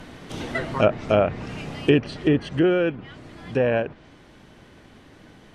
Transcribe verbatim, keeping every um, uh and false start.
Uh, uh, it's it's good that